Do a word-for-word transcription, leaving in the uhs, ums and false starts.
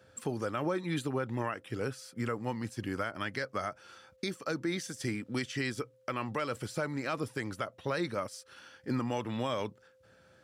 Then I won't use the word miraculous. You don't want me to do that, and I get that. If obesity, which is an umbrella for so many other things that plague us in the modern world,